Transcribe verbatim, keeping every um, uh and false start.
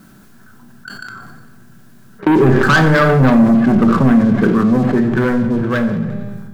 He is primarily known through the coins that were minted during his reign.